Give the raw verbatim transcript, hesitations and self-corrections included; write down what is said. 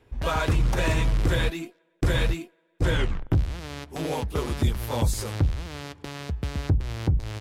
Body bang, ready, ready, ready. Who won't play with the enforcer?